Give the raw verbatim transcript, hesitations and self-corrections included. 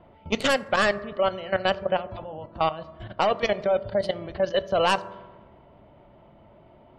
You can't ban people on the internet without probable cause. I hope you enjoyed Cursing because it's the last